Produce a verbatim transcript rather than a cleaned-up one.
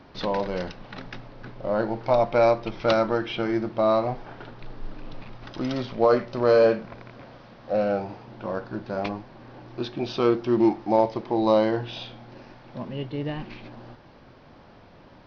It's all there. Alright, we'll pop out the fabric, show you the bottom. We use white thread and darker denim. This can sew through multiple layers. Want me to do that?